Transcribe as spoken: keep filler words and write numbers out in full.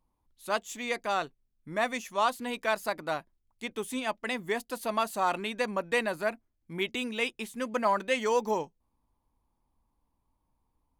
ਸਤਿ ਸ੍ਰੀ ਅਕਾਲ! ਮੈਂ ਵਿਸ਼ਵਾਸ ਨਹੀਂ ਕਰ ਸਕਦਾ ਕਿ ਤੁਸੀਂ ਆਪਣੇ ਵਿਅਸਤ ਸਮਾਂ ਸਾਰਣੀ ਦੇ ਮੱਦੇਨਜ਼ਰ ਮੀਟਿੰਗ ਲਈ ਇਸ ਨੂੰ ਬਣਾਉਣ ਦੇ ਯੋਗ ਹੋ।